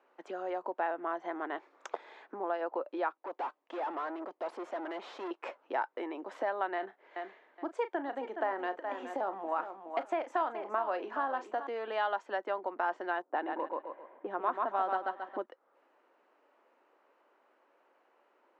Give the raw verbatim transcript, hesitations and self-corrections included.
että joo, joku päivä mä oon semmonen, mulla on joku jakkutakki ja mä oon niinku tosi semmonen chic ja niinku sellainen. Mut sitten on jotenkin tajunnut, että ei se on mua. Että se, se on niinku, mä voin ihailla sitä tyyliä olla sillä, että jonkun päässä näyttää niinku ihan mahtavalta, mut